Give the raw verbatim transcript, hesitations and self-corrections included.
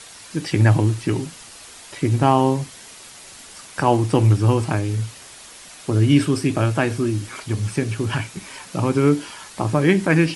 就停了好久，停到高中的时候才我的艺术细胞又再次涌现出来，然后就打算诶再去